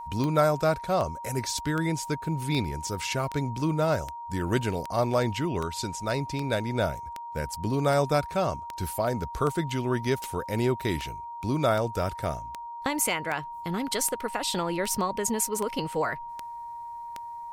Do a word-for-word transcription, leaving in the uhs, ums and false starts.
Blue Nile dot com and experience the convenience of shopping Blue Nile, the original online jeweler since nineteen ninety-nine. That's Blue Nile dot com to find the perfect jewelry gift for any occasion. Blue Nile dot com. I'm Sandra, and I'm just the professional your small business was looking for.